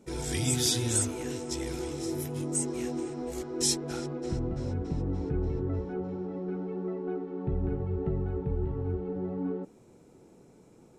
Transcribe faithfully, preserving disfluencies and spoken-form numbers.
Визия.